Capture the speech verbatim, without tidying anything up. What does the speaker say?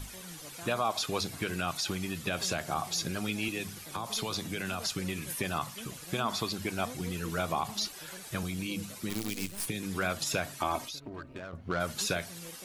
DevOps wasn't good enough, so we needed DevSecOps. And then we needed, Ops wasn't good enough, so we needed FinOps. FinOps wasn't good enough, we needed RevOps. And we need, maybe we need FinRevSecOps or DevRevSec